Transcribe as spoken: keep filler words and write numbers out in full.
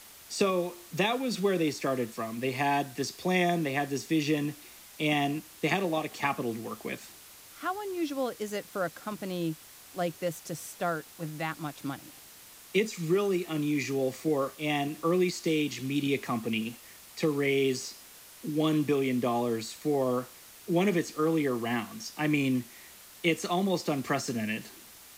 So that was where they started from. They had this plan, they had this vision, and they had a lot of capital to work with. How unusual is it for a company like this to start with that much money? It's really unusual for an early stage media company to raise one billion dollars for one of its earlier rounds. I mean, it's almost unprecedented.